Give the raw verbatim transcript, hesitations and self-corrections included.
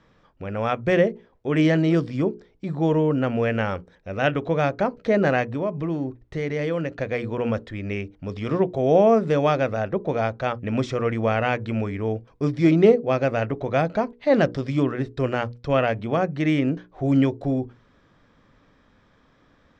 Mwena wa mbere ũrĩa nĩ ũthiũ, igũrũ na mwena. Gathandũkũ gaka kena rangi wa blue ta ĩrĩa yonekaga igũrũ matu-inĩ. Mũthiũrũrũko wothe wa gathandũkũ gaka nĩ mũcorori wa rangi mũirũ. Ũthiũ-inĩ wa gathandũkũ gaka hena tũthiũrũrĩ tũna twa rangi wa green hunyũku.